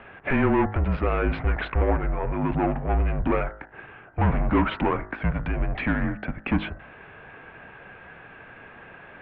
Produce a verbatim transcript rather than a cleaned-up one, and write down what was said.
Hale opened his eyes next morning on the little old woman in black, moving ghost-like through the dim interior to the kitchen.